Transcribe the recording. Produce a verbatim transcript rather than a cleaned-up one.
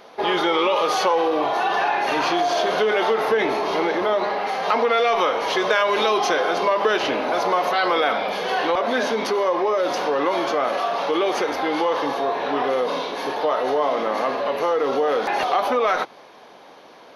using a lot of soul, and she's, she's doing a good thing. And you know, I'm gonna love her. She's down with Lotec. That's my brethren. That's my family. You know, I've listened to her words for a long time. But Lotec's been working for, with her for quite a while now. I've, I've heard her words. I feel like